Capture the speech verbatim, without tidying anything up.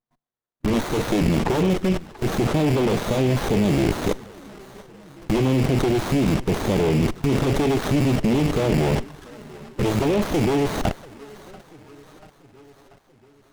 На соседней комнате усыхала Сая остановился. Ему не хотелось видеть посторонних, не хотелось видеть никого. Раздавался голос